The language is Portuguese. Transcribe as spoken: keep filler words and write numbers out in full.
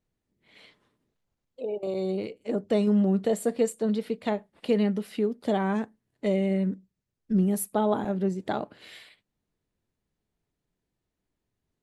É, eu tenho muito essa questão de ficar querendo filtrar, é, minhas palavras e tal.